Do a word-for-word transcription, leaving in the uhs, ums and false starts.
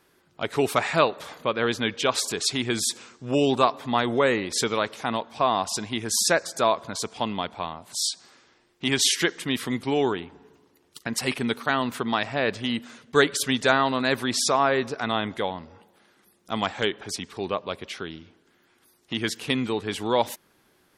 I call for help, but there is no justice. He has walled up my way so that I cannot pass, and he has set darkness upon my paths. He has stripped me from glory and taken the crown from my head. He breaks me down on every side, and I am gone. And my hope has he pulled up like a tree. He has kindled his wrath